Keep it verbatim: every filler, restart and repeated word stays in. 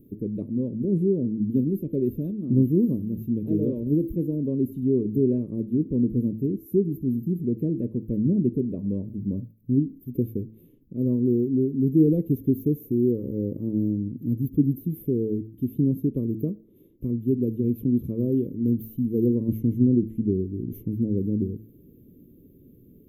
Code d'Armor, bonjour, bienvenue sur K B F M. Bonjour, merci de m'accueillir. Alors, vous êtes présent dans les studios de la radio pour nous présenter ce dispositif local d'accompagnement des Côtes d'Armor, dites-moi. Oui, tout à fait. Alors, le, le, le D L A, qu'est-ce que c'est? C'est euh, un, un dispositif euh, qui est financé par l'État, par le biais de la direction du travail, même s'il va y avoir un changement depuis le, le changement, on va dire, de...